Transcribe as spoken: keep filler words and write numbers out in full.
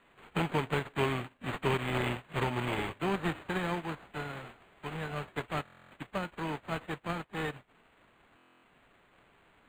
în contextul istoriei României. douăzeci și trei august o mie nouă sute patruzeci și patru face parte